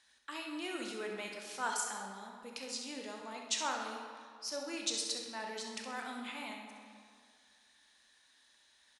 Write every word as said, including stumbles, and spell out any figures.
I knew you would make a fuss, Elma, because you don't like Charlie, so we just took matters into our own hands.